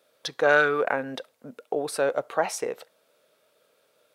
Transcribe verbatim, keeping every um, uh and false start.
to go and also oppressive.